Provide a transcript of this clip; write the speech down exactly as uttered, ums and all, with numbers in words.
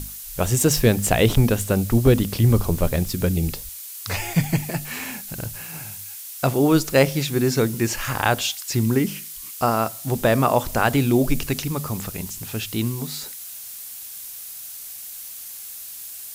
Was ist das für ein Zeichen, dass dann Dubai die Klimakonferenz übernimmt? Auf Oberösterreichisch würde ich sagen, das hatscht ziemlich. Äh, wobei man auch da die Logik der Klimakonferenzen verstehen muss.